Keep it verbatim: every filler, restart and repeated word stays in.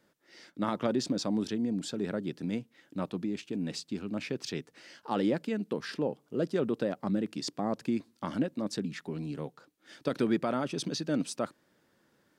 Náklady jsme samozřejmě museli hradit my, na to by ještě nestihl našetřit. Ale jak jen to šlo, letěl do té Ameriky zpátky a hned na celý školní rok. Tak to vypadá, že jsme si ten vztah